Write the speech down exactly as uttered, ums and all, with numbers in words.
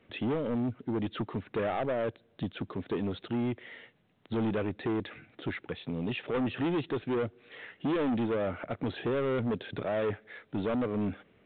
hier, um über die Zukunft der Arbeit, die Zukunft der Industrie, Solidarität zu sprechen. Und ich freue mich riesig, dass wir hier in dieser Atmosphäre mit drei besonderen